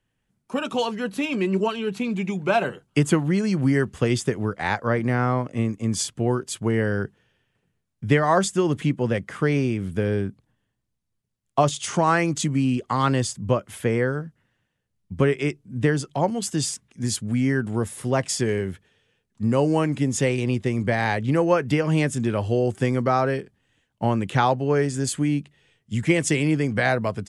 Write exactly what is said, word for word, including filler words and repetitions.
critical of your team and you want your team to do better. It's a really weird place that we're at right now in, in sports where there are still the people that crave the us trying to be honest but fair, but it there's almost this this weird reflexive, no one can say anything bad. You know what? Dale Hansen did a whole thing about it on the Cowboys this week. You can't say anything bad about the